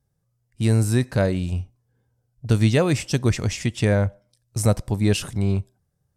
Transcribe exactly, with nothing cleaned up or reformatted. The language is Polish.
języka i dowiedziałeś czegoś o świecie z nadpowierzchni,